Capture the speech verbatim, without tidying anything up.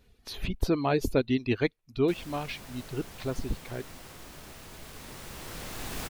Als Vizemeister den direkten Durchmarsch in die Drittklassigkeit.